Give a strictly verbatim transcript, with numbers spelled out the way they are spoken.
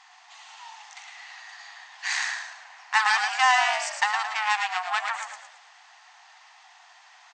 I love you guys. I hope you're having a wonderful